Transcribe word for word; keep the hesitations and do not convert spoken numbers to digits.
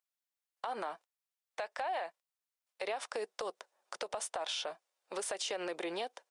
«Она. Такая?» — рявкает тот, кто постарше. Высоченный брюнет